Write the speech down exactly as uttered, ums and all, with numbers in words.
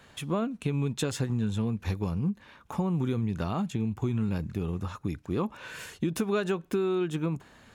오십 원, 긴 문자 사진 전송은 백 원, 콩은 무료입니다. 지금 보이는 라디오로도 하고 있고요. 유튜브 가족들 지금